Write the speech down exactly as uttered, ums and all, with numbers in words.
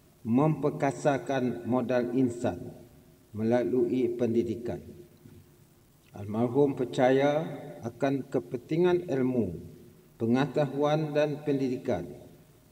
memperkasakan modal insan melalui pendidikan. Almarhum percaya akan kepentingan ilmu, pengetahuan dan pendidikan